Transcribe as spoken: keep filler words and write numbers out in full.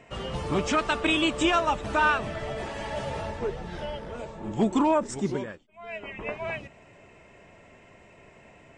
Ну что-то прилетело в танк. В Укропске, блядь.